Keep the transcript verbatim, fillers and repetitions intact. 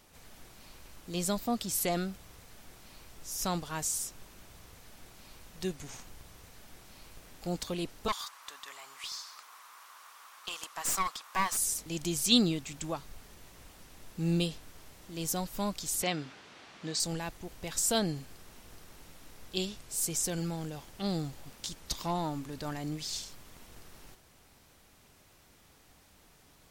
Les enfants qui s'aiment s'embrassent debout contre les portes de la nuit, et les passants qui passent les désignent du doigt. Mais les enfants qui s'aiment ne sont là pour personne, et c'est seulement leur ombre qui tremble dans la nuit.